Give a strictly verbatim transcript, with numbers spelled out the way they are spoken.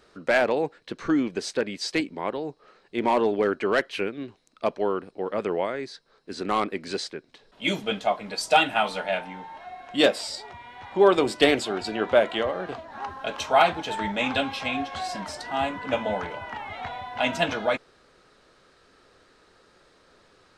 battle to prove the steady state model, a model where direction, upward or otherwise, is non-existent. You've been talking to Steinhauser, have you? Yes. Who are those dancers in your backyard? A tribe which has remained unchanged since time immemorial. I intend to write